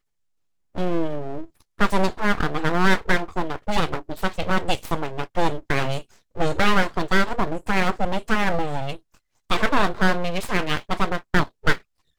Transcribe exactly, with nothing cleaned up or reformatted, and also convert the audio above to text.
อืมพอจะนึกภาพออกไหมคะว่าบางคนอ่ะผู้ใหญ่บางคนชอบคิดว่าเด็กสมัยนี้เกินไปหรือว่าบางคนก็ถ้าบอกไม่กล้าคือไม่กล้าเลยแต่ถ้าบอกพอมีวิชาเนี้ยมันจะมาตอกบัตร